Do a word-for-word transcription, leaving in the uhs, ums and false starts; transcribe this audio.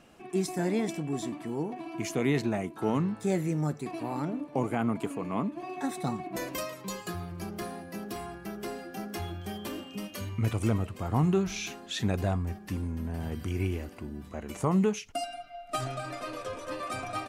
Ιστορίες του μπουζουκιού. Ιστορίες λαϊκών και δημοτικών οργάνων και φωνών. Αυτό. Με το βλέμμα του παρόντος συναντάμε την εμπειρία του παρελθόντος